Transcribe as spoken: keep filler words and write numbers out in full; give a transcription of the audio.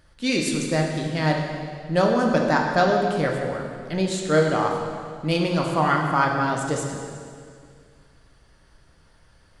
Excuse was that he had no one but that fellow to care for him, and he strode off, naming a farm five miles distant.